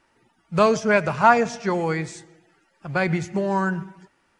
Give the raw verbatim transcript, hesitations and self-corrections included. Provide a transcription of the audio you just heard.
Those who have the highest joys, a baby's born,